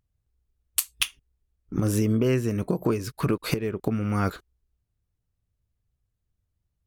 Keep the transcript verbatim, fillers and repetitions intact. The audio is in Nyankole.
Muzimbeeze nikwo kwezi kuri kuhereruka omu mwaka.